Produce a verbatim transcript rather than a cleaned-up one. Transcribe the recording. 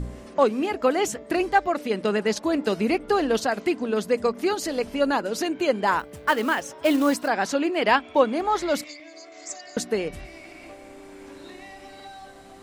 Hoy miércoles, treinta por ciento de descuento directo en los artículos de cocción seleccionados en tienda. Además, en nuestra gasolinera ponemos los...